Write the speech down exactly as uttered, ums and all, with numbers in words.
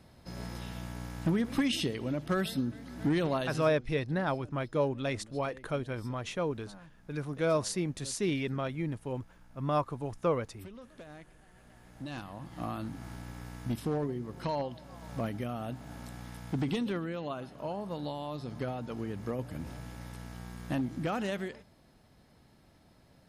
And we appreciate when a person realizes... As I appeared now with my gold-laced white coat over my shoulders, the little girl seemed to see in my uniform a mark of authority. If we look back now on before we were called by God, we begin to realize all the laws of God that we had broken. And God ever...